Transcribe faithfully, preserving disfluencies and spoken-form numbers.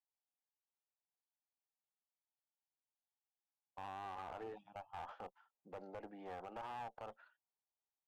हाँ, अरे यार हाँ, बंदर भी है मतलब हाँ पर